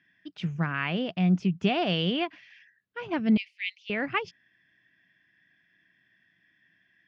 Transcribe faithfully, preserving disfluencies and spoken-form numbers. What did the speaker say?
Dry, and today I have a new friend here. Hi.